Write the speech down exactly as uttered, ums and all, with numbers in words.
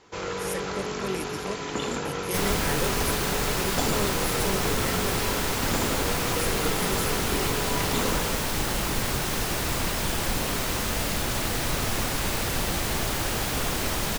sector político y tiene al otro sector político del gobierno, el sector filosófico.